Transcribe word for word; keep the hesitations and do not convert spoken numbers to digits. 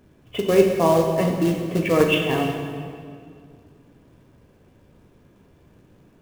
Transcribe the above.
to Great Falls and east to Georgetown.